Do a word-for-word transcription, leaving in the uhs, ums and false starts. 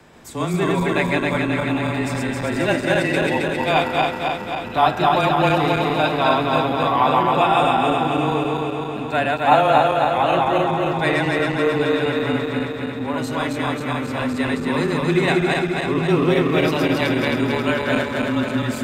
సోంబేరి